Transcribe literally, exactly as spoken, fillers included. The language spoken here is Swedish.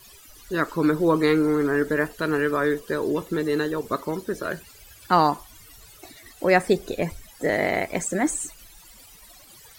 Jag kommer ihåg en gång när du berättade när du var ute och åt med dina jobbarkompisar. Ja. Och jag fick ett eh, sms.